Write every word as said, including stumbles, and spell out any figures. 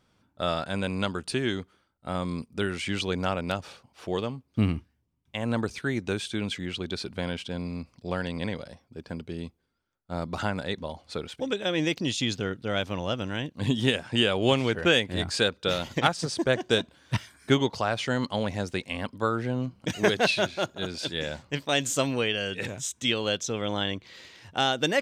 Uh, and then number two, um, there's usually not enough for them. Mm-hmm. And number three, those students are usually disadvantaged in learning anyway. They tend to be uh, behind the eight ball, so to speak. Well, but I mean, they can just use their, their iPhone eleven, right? yeah, yeah, one would sure. think, yeah. except uh, I suspect that Google Classroom only has the A M P version, which is, yeah. They find some way to yeah. steal that silver lining. Uh, the next